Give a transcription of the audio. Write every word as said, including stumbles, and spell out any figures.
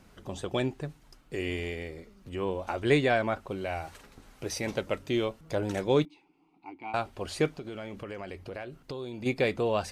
consecuente. Eh, yo hablé ya además con la presidenta del partido, Carolina Goy. Acá, por cierto, que no hay un problema electoral. Todo indica y todo hace